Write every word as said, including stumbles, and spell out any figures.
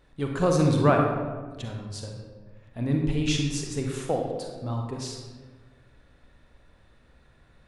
Your cousin is right, the general said, and impatience is a fault, Malchus.